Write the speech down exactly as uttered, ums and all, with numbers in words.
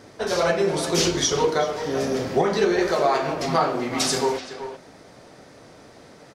Ndabarandi musuko cyo bishoboka wongere wereka abantu impano wibitseho